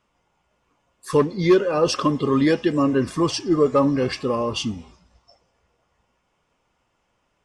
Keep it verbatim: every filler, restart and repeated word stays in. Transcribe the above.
Von ihr aus kontrollierte man den Flussübergang der Straßen.